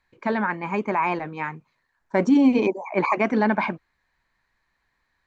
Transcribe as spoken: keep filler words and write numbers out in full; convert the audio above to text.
بيتكلم عن نهاية العالم يعني. فدي الحاجات اللي انا بحبها.